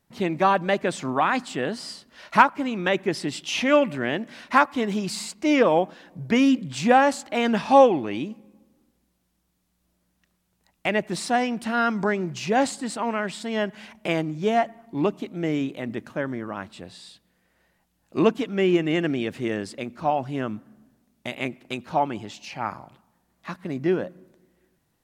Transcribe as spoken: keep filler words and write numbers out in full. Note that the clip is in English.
can God make us righteous? How can He make us His children? How can He still be just and holy and at the same time bring justice on our sin and yet look at me and declare me righteous? Look at me, an enemy of His, and call Him and, and call me His child. How can He do it?